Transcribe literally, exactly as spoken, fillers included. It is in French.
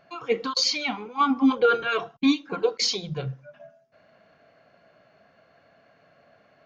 Le cuivre est aussi un moins bon donneur pi que l'oxyde.